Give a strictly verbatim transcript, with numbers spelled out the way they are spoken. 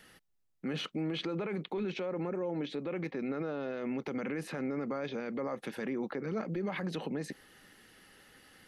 مش مش لدرجة كل شهر مرة، ومش لدرجة ان انا متمرسها ان انا بقى بلعب في فريق وكده، لا بيبقى حجز خماسي.